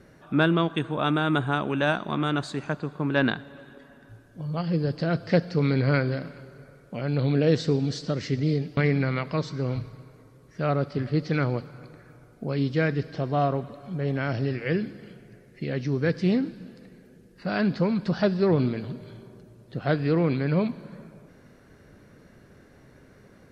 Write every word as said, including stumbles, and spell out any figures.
ما الموقف أمام هؤلاء وما نصيحتكم لنا؟ والله إذا تأكدتم من هذا وأنهم ليسوا مسترشدين وإنما قصدهم إثارة الفتنة وإيجاد التضارب بين أهل العلم في أجوبتهم فأنتم تحذرون منهم تحذرون منهم